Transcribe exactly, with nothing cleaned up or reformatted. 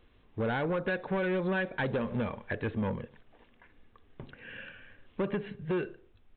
Would I want that quality of life? I don't know at this moment. But the, the